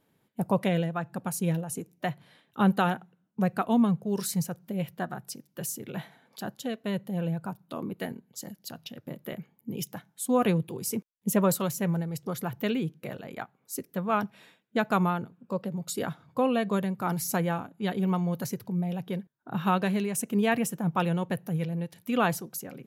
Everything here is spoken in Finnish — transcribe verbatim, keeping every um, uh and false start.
ja kokeilee vaikkapa siellä sitten, antaa vaikka oman kurssinsa tehtävät sitten sille ChatGPT:lle ja katsoo, miten se ChatGPT niistä suoriutuisi. Se voisi olla semmoinen, mistä voisi lähteä liikkeelle ja sitten vaan jakamaan kokemuksia kollegoiden kanssa ja, ja ilman muuta sitten kun meilläkin Haaga-Heliassakin järjestetään paljon opettajille nyt tilaisuuksia